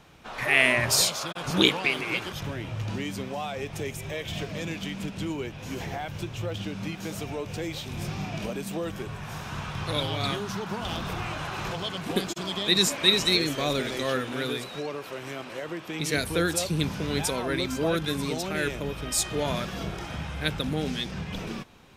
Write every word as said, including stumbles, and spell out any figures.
Pass. Whipping it. Reason why it takes extra energy to do it. You have to trust your defensive rotations, but it's worth it. Oh, wow. Here's LeBron. eleven points in the game. They just they just didn't even bother to guard him, really. He's got thirteen points already, more than the entire Pelican squad at the moment.